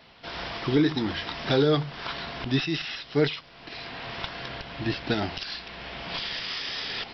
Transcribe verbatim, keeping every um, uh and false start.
Погали снимаешь? Hello, this is first this time.